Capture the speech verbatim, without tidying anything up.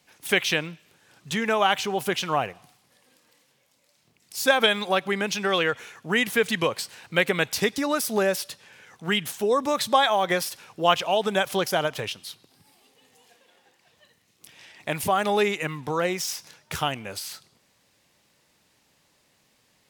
fiction do no actual fiction writing. Seven, like we mentioned earlier, read fifty books. Make a meticulous list, read four books by August, watch all the Netflix adaptations. And finally, embrace kindness.